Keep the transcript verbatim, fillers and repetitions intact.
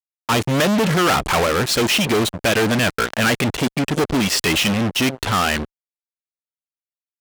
I've mended her up, however, so she goes better than ever, and I can take you to the police station in jig time.